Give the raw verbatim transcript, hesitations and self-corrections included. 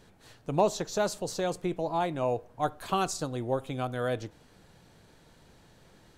The most successful salespeople I know are constantly working on their education.